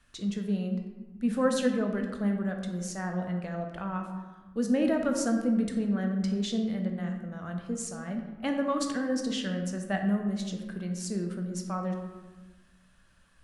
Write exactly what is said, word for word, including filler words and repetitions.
intervened, before Sir Gilbert clambered up to his saddle and galloped off, was made up of something between lamentation and anathema on his side, and the most earnest assurances that no mischief could ensue from his father's